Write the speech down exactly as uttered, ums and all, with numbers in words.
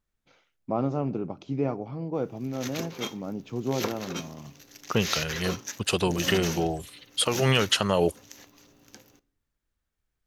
많은 사람들을 막 기대하고 한 거에 반면에 조금 많이 저조하지 않았나. 그러니까요. 이게 뭐 저도 이제 뭐 설국열차나 옥-